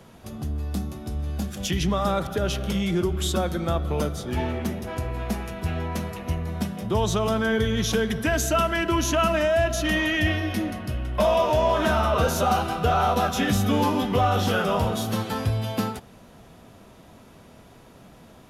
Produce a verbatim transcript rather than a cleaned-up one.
V čižmách ťažkých ruksak na pleci, do zelenej ríše, kde sa mi duša liečí. O vôňa lesa dáva čistú blaženosť,